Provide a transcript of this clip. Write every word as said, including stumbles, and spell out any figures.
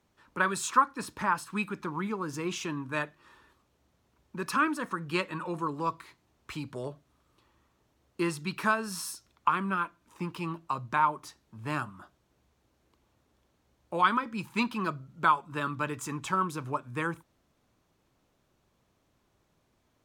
But I was struck this past week with the realization that the times I forget and overlook people is because I'm not thinking about them. Oh, I might be thinking about them, but it's in terms of what they're